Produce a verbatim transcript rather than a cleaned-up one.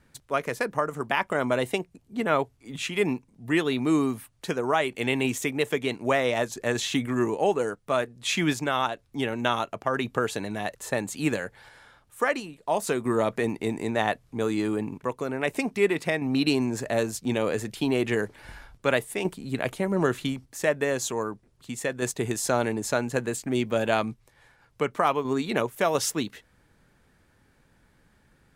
Like I said, part of her background, but I think, you know, she didn't really move to the right in any significant way as as she grew older, but she was not, you know, not a party person in that sense either. Freddie also grew up in, in, in that milieu in Brooklyn, and I think did attend meetings as, you know, as a teenager. But I think, you know, I can't remember if he said this or he said this to his son and his son said this to me, but um, but probably, you know, fell asleep.